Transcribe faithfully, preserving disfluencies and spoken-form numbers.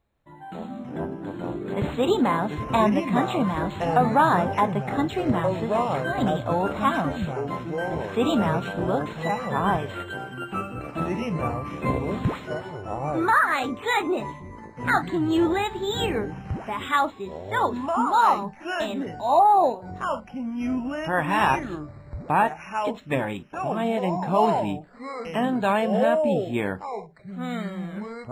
The city mouse and the country mouse arrive at the country mouse's tiny old house. The city mouse looks surprised. My goodness! How can you live here? The house is so small and old. How can you live Perhaps, here? But it's very quiet and cozy, and I'm happy here. Hmm.